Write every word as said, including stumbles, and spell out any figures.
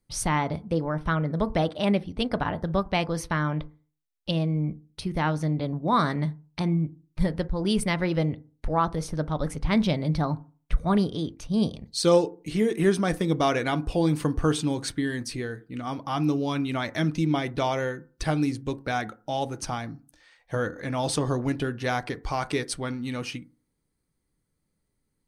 said they were found in the book bag. And if you think about it, the book bag was found in two thousand one, and the, the police never even brought this to the public's attention until twenty eighteen. So here, here's my thing about it. And I'm pulling from personal experience here. You know, I'm, I'm the one, you know, I empty my daughter Tenley's book bag all the time. Her, and also her winter jacket pockets when, you know, she